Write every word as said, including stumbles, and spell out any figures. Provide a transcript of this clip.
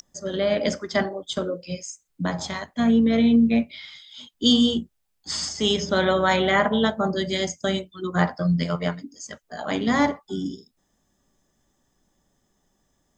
suele escuchar mucho lo que es bachata y merengue y sí suelo bailarla cuando ya estoy en un lugar donde obviamente se pueda bailar y